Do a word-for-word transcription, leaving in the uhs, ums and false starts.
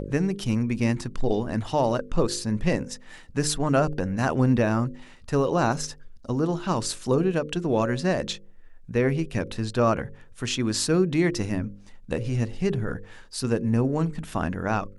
Then the king began to pull and haul at posts and pins, this one up and that one down, till at last a little house floated up to the water's edge. There he kept his daughter, for she was so dear to him that he had hid her so that no one could find her out.